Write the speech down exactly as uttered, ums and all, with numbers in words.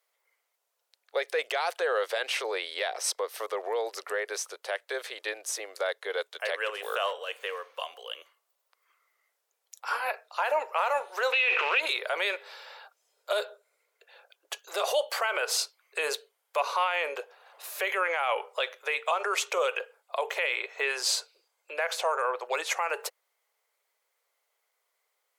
Like, they got there eventually, yes, but for the world's greatest detective, he didn't seem that good at detective work. I really work. felt like they were bumbling. I I don't I don't really agree. I mean, uh, the whole premise is behind figuring out, like, they understood, okay, his next target, or what he's trying to t-